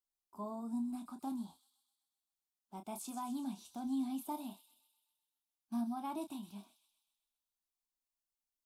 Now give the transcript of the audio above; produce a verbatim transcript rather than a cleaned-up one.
幸運なことに、私は今人に愛され、守られている。